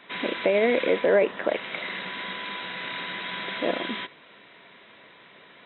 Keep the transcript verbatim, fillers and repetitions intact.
Right there is a right click. So